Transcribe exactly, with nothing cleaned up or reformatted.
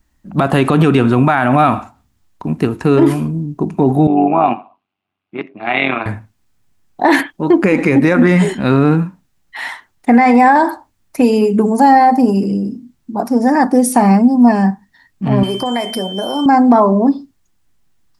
Bà thấy có nhiều điểm giống bà đúng không? Cũng tiểu thư cũng, cũng có gu đúng không? Biết ngay mà. Ok, kể tiếp đi. Ừ. Thế này nhá, thì đúng ra thì mọi thứ rất là tươi sáng, nhưng mà Ừ. ờ, cái cô này kiểu lỡ mang bầu ấy,